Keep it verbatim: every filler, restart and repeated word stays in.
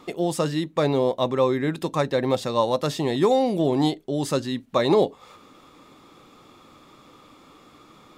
大さじいっぱいの油を入れると書いてありましたが、私にはよんごうに大さじいっぱいの